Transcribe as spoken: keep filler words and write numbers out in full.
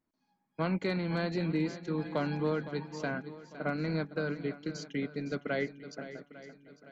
One can imagine these two convert with Sam, running up the little street in the bright sunlight.